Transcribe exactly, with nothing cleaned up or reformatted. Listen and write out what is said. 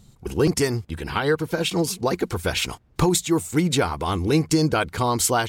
With LinkedIn, you can hire professionals like a professional. Post your free job on linkedin dot com slash